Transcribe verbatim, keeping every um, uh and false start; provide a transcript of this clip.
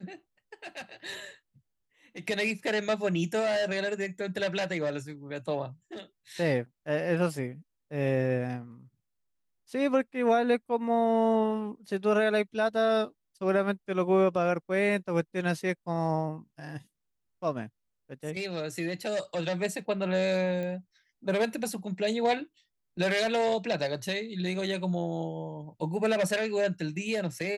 Es que no hay que buscar es más bonito a regalar directamente la plata, igual, así que toma. Sí, eh, eso sí. Eh, sí, porque igual es como si tú regalas plata, seguramente lo que voy a pagar cuenta, cuestión así es como eh, fome, ¿cachai? Sí, pues, sí, de hecho, otras veces cuando le. De repente para su cumpleaños igual, le regalo plata, ¿cachai? Y le digo ya como, ocúpala para hacer algo durante el día, no sé,